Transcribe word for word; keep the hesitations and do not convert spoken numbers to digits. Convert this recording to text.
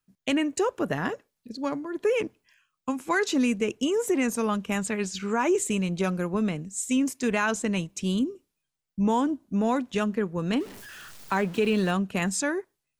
And on top of that, there's one more thing. Unfortunately, the incidence of lung cancer is rising in younger women. Since two thousand eighteen, more, more younger women are getting lung cancer